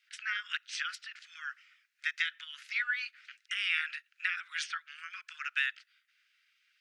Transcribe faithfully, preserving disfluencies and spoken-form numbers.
It's now adjusted for the dead ball theory, and now that we're going to start warming up a little bit,